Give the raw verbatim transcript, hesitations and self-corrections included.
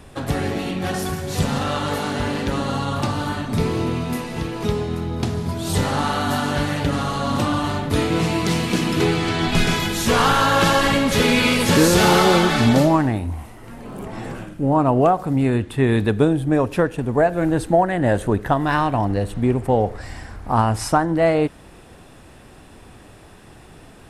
Good morning. I want to welcome you to the Boones Mill Church of the Brethren this morning as we come out on this beautiful uh, Sunday.